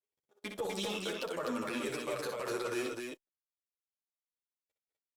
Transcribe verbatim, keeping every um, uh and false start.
இப்பகுதியில் வெட்டப்படும் என்று எதிர்பார்க்கப்படுகிறது.